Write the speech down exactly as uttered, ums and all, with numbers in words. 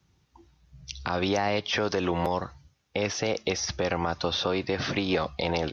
Había hecho del humor ese espermatozoide frío en él.